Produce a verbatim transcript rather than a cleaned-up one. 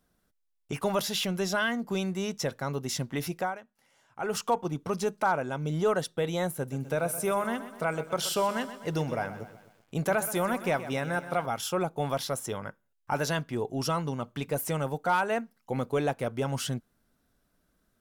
Il conversation design, quindi, cercando di semplificare, ha lo scopo di progettare la migliore esperienza di interazione tra le persone ed un brand. Interazione che avviene attraverso la conversazione. Ad esempio, usando un'applicazione vocale come quella che abbiamo sentito